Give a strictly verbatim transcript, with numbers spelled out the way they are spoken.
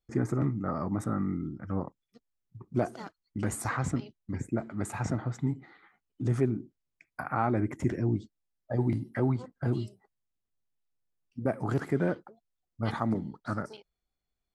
مثلا لو- او مثلا اللي هو، بس لا، بس تحسه حسن هيبقى. بس لا بس حسن حسني ليفل اعلى بكتير قوي قوي قوي قوي. مين؟ لا، وغير كده، الله لا، يرحمه. انا خطير.